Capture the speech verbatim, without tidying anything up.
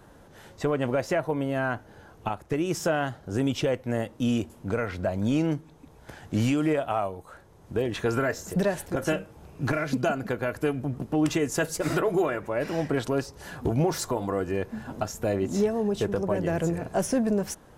Сегодня в гостях у меня актриса замечательная и гражданин Юлия Аук. Да, Юлечка, здрасте. Здравствуйте. Как-то гражданка как-то получается совсем другое, поэтому пришлось в мужском роде оставить. Я вам очень это благодарна. Понятие. Особенно в